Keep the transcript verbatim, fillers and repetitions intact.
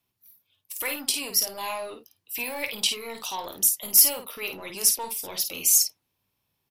Frame tubes allow fewer interior columns and so create more usable floor space.